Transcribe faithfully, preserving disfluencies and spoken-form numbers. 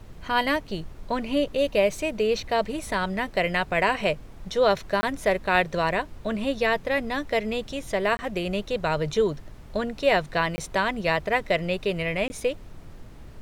हालांकि, उन्हें एक ऐसे देश का भी सामना करना पड़ा है, जो अफ़गान सरकार द्वारा उन्हें यात्रा न करने की सलाह देने के बावजूद, उनके अफ़गानिस्तान यात्रा करने के निर्णय से